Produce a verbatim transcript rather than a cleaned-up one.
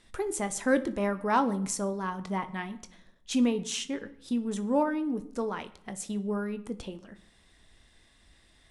Princess heard the bear growling so loud that night, she made sure he was roaring with delight as he worried the tailor.